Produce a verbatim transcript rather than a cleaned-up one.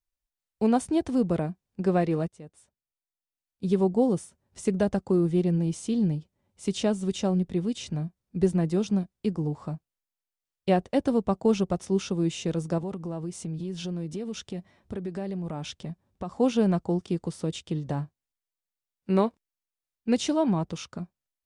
«У нас нет выбора», — говорил отец. Его голос, всегда такой уверенный и сильный, сейчас звучал непривычно, безнадежно и глухо. И от этого по коже подслушивающий разговор главы семьи с женой девушки пробегали мурашки, похожие на колкие кусочки льда. «Но», — начала матушка.